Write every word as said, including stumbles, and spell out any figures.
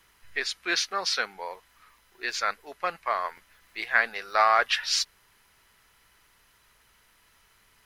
His personal symbol is an open palm behind a large